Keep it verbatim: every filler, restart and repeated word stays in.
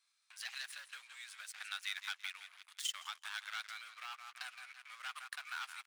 زحلفة لو يزبس كنا زين حبيرو تشوعت هجرات مبراق قرن مبراق قرن أفريقيا